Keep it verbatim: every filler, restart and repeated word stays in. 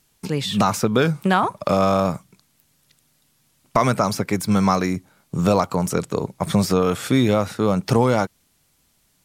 myslíš? Na sebe? No. Uh, pamätám sa, keď sme mali veľa koncertov. A som sa, fíha, fíha, trojak.